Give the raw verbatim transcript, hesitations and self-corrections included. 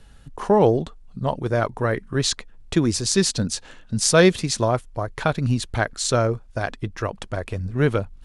crawled, not without great risk, to his assistance and saved his life by cutting his pack so that it dropped back in the river.